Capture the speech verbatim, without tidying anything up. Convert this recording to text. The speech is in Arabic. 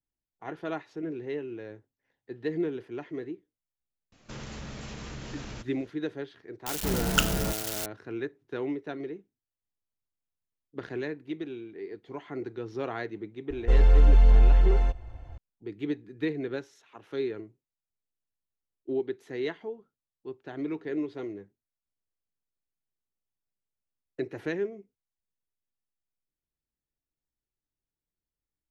عارف يالا حسين اللي هي ال الدهنة اللي في اللحمة دي؟ دي مفيدة فشخ، أنت عارف أنا خلّيت أمي تعمل إيه؟ باخلّيها تجيب ال تروح عند الجزار عادي، بتجيب اللي هي الدهن بتاع اللحمة، بتجيب الد دهن بس حرفيًا. وبتسيّحه وبتعمله كإنه سمنة. أنت فاهم؟